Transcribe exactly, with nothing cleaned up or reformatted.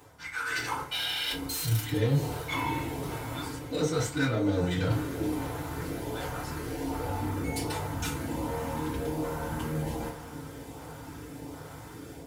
Okay. Das ist Slenderman wieder.